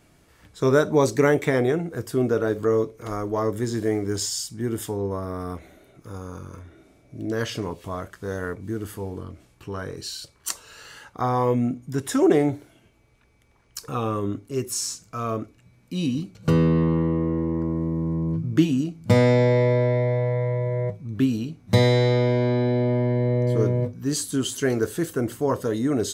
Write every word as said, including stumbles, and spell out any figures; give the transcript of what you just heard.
So that was Grand Canyon, a tune that I wrote uh, while visiting this beautiful uh, uh, national park there, beautiful uh, place. Um, the tuning, um, it's um, E, B, B. So these two strings, the fifth and fourth, are unison.